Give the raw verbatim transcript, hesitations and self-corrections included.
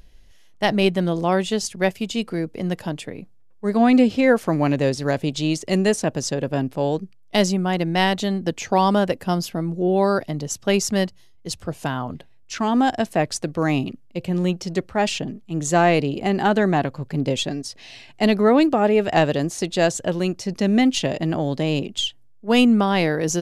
That made them the largest refugee group in the country. We're going to hear from one of those refugees in this episode of Unfold. As you might imagine, the trauma that comes from war and displacement is profound. Trauma affects the brain. It can lead to depression, anxiety, and other medical conditions. And a growing body of evidence suggests a link to dementia in old age. Wayne Meyer is a